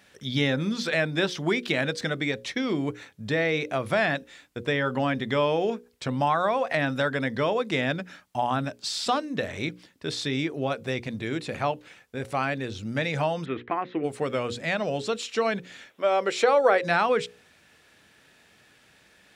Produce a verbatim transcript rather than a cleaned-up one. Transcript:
Yins, and this weekend it's going to be a two-day event that they are going to go tomorrow, and they're going to go again on Sunday to see what they can do to help find as many homes as possible for those animals. Let's join uh, Michelle right now.